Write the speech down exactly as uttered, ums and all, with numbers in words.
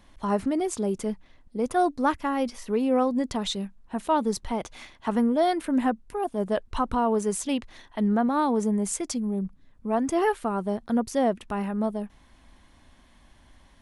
Five minutes later, little black-eyed three-year-old Natasha, her father's pet, having learned from her brother that Papa was asleep and Mama was in the sitting room, ran to her father unobserved by her mother.